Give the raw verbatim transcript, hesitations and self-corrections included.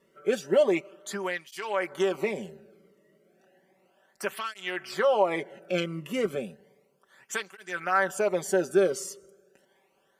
It's really to enjoy giving. To find your joy in giving. Second Corinthians nine seven says this.